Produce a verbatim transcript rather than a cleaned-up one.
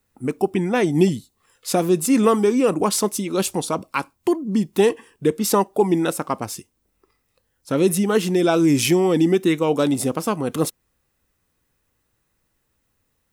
Mais copine là, il nie. Ça veut dire la mairie en doit sentir responsable à tout bitin depuis sans commune là ça ka passé. Ça veut dire imaginez la région, elle y mette organisé pas ça moi trans